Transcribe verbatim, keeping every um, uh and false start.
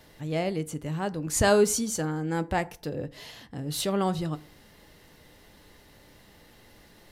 et cetera. Donc ça aussi, ça a un impact euh, sur l'environnement.